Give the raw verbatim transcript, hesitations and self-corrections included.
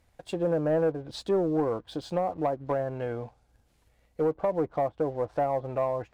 attach it in a manner that it still works. It's not like brand new. It would probably cost over a thousand dollars